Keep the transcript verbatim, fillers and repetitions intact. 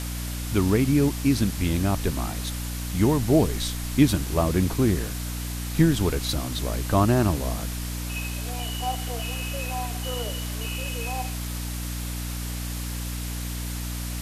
The radio isn't being optimized. Your voice isn't loud and clear. Here's what it sounds like on analog.